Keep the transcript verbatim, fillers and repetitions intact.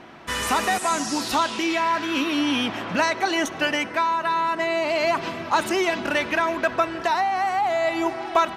साडे वांगू साडियां नी black listed कारां ने, असी अंडरग्राउंड बंदे उपर